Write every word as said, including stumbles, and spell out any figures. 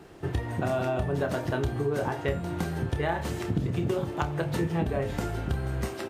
uh, mendapatkan Google Adsense. Ya, begitulah pak kecilnya guys.